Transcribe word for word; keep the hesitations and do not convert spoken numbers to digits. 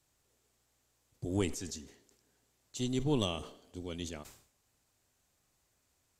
不为自己。进一步呢，如果你想